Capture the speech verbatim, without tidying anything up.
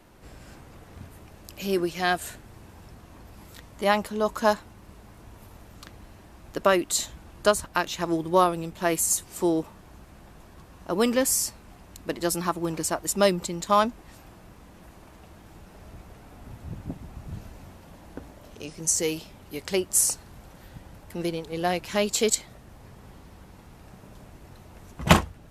Here we have the anchor locker. The boat does actually have all the wiring in place for a windlass, but it doesn't have a windlass at this moment in time. You can see your cleats conveniently located.